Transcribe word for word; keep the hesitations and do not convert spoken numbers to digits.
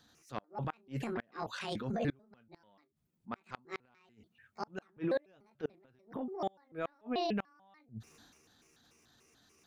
สอนว่าบ้านนี้ทำไมเอาใครก็ไม่รู้มานอนมาทำอะไรผมหลับไม่รู้เรื่องตื่นมาถึงเขานอนแล้วไม่นอน